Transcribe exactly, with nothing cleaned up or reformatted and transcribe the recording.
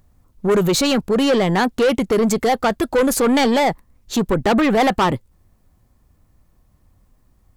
ஒரு விஷயம் புரியலன்னா கேட்டு தெரிஞ்சுக்க கத்துக்கோன்னு சொன்னேன்ல, இப்போ டபுள் வேலை பாரு.